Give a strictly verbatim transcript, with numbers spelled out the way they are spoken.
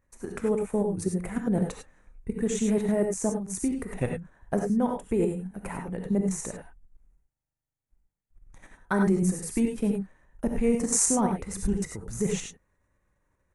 that Claudefort was in the cabinet, because she had heard someone speak of him as not being a cabinet minister, and in so speaking appeared to slight his political position.